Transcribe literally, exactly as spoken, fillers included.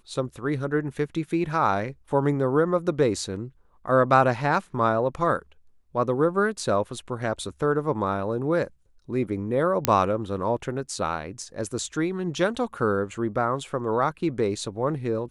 some three hundred fifty feet high, forming the rim of the basin, are about a half mile apart, while the river itself is perhaps a third of a mile in width, leaving narrow bottoms on alternate sides as the stream in gentle curves rebounds from the rocky base of one hill